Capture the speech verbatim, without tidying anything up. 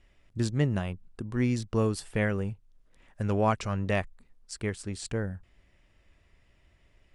It is midnight, the breeze blows fairly, and the watch on deck scarcely stir.